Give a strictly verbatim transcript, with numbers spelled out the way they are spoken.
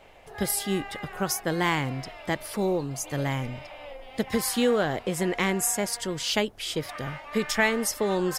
pursuit across the land that forms the land. The pursuer is an ancestral shapeshifter who transforms